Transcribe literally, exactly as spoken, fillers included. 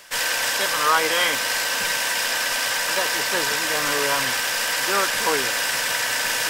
Getting the right aim. I bet this isn't going to um, do it for you.